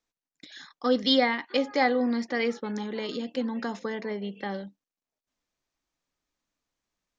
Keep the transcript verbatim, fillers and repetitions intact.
Hoy día, este álbum no está disponible ya que nunca fue reeditado.